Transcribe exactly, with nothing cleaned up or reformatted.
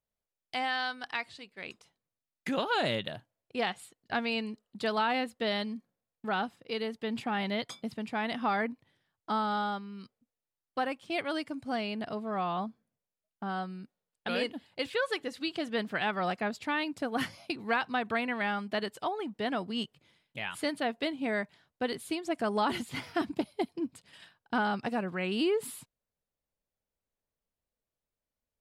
am actually great. Good. Yes. I mean, July has been rough. It has been trying it. It's been trying it hard. Um, but I can't really complain overall. Um, I Good. mean, it feels like this week has been forever. Like I was trying to like wrap my brain around that it's only been a week yeah. since I've been here, but it seems like a lot has happened. Um, I got a raise.